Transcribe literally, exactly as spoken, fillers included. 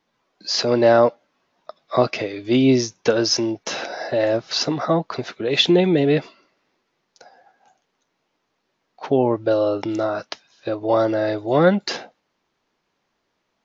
So now, okay, these doesn't have somehow configuration name, maybe. Core build, not the one I want.